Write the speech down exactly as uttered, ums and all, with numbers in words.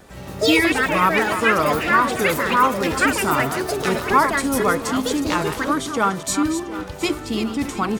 Here's Robert Furrow, pastor of Calvary Tucson, with part two of our teaching out of First John two, fifteen through twenty-four.